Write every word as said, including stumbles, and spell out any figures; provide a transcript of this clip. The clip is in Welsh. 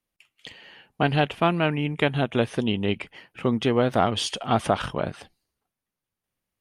Mae'n hedfan mewn un genhedlaeth yn unig rhwng diwedd Awst a Thachwedd.